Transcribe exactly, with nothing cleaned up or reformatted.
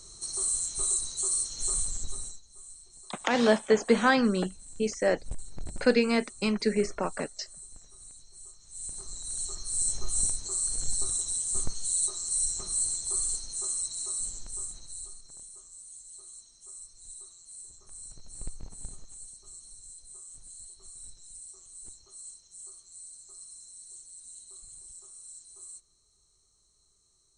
"I left this behind me," he said, putting it into his pocket.